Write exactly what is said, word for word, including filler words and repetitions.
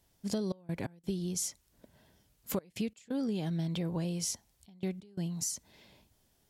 of the Lord are these. For if you truly amend your ways and your doings,